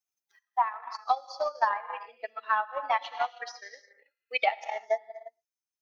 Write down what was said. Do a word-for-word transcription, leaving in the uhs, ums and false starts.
Sounds also live within the Mojave National Preserve with attendant